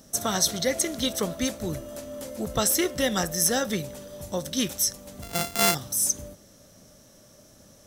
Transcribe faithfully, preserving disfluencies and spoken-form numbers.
As far as rejecting gifts from people who perceive them as deserving of gifts or alms.